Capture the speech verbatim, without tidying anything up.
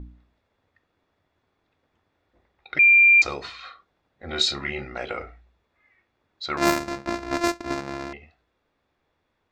Myself in a serene meadow, serene